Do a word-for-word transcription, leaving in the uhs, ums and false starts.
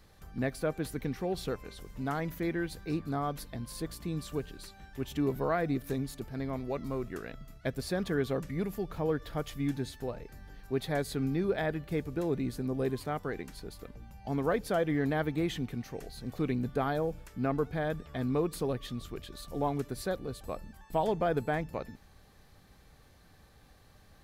Next up is the control surface with nine faders, eight knobs, and sixteen switches, which do a variety of things depending on what mode you're in. At the center is our beautiful color touch view display, which has some new added capabilities in the latest operating system. On the right side are your navigation controls, including the dial, number pad, and mode selection switches, along with the set list button, followed by the bank button.